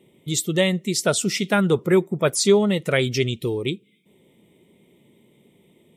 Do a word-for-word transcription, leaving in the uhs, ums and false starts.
gli studenti sta suscitando preoccupazione tra i genitori